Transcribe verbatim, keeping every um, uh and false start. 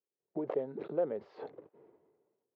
within limits.